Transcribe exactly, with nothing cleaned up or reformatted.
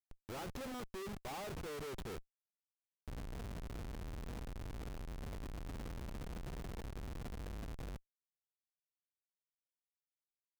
રાજ્યમાં કુલ બાર શહેરો છે.